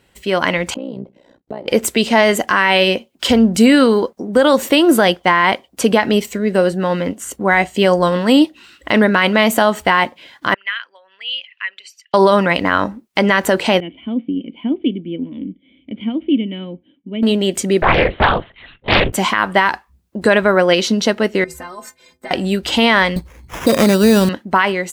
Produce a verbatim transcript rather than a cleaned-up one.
feel entertained. But it's because I can do little things like that to get me through those moments where I feel lonely and remind myself that I'm not lonely. I'm just alone right now. And that's okay. That's healthy. It's healthy to be alone. It's healthy to know when you need to be by yourself, to have that good of a relationship with yourself that you can sit in a room by yourself